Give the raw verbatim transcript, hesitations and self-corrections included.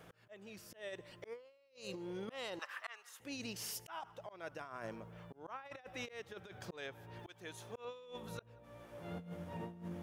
And he said, amen. And Speedy stopped on a dime right at the edge of the cliff with his hooves